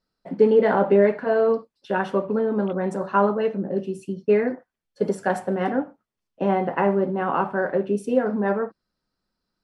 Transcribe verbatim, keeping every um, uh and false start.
Danita Alberico, Joshua Bloom, and Lorenzo Holloway from O G C here to discuss the matter. And I would now offer O G C or whomever